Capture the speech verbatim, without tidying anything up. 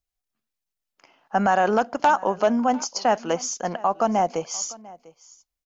Y mae'r olygfa o fynwent treflus yn ogoneddus.